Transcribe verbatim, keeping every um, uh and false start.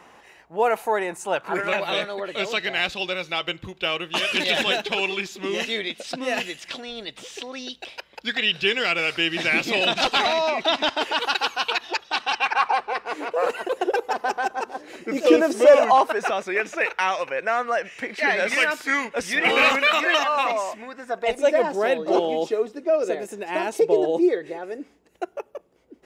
What a Freudian slip. I don't know, I don't know where to go. It's like an that. asshole that has not been pooped out of yet. It's yeah. just like totally smooth. Yeah. Dude, it's smooth, yeah. it's clean, it's sleek. You could eat dinner out of that baby's asshole. You so could have smooth. said office hustle. You had to say out of it. Now I'm like picturing yeah, this. It's like soup. A you didn't even have to say smooth as a baby's asshole. It's like a bread bowl. You chose to go there. It's like this is an Stop ass bowl. Stop kicking the beer, Gavin.